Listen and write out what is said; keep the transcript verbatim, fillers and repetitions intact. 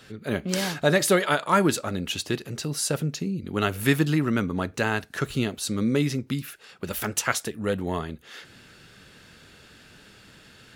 Anyway, yeah. uh, next story. I, I was uninterested until seventeen, when I vividly remember my dad cooking up some amazing beef with a fantastic red wine.